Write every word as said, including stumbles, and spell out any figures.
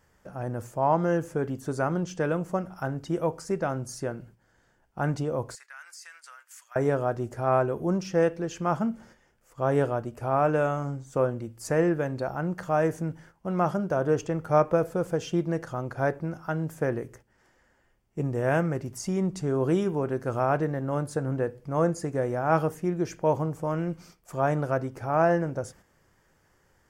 Eine Formel für die Zusammenstellung von Antioxidantien. Antioxidantien sollen freie Radikale unschädlich machen. Freie Radikale sollen die Zellwände angreifen und machen dadurch den Körper für verschiedene Krankheiten anfällig. In der Medizintheorie wurde gerade in den neunzehnhundertneunziger Jahren viel gesprochen von freien Radikalen und das